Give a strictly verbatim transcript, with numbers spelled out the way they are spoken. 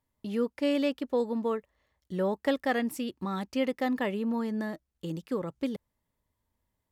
യു.കെ.യിലേക്ക് പോകുമ്പോൾ local currency മാറ്റിയെടുക്കാൻ കഴിയുമോ എന്ന് എനിക്ക് ഉറപ്പില്ല.